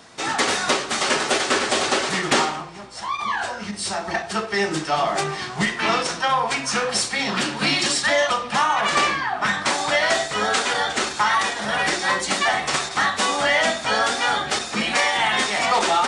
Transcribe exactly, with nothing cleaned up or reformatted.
I wrapped up in the dark. We closed the door, we took a spin, we just fell apart. Microwave up, I heard it not too bad. Microwave up, we ran out again. Oh, wow.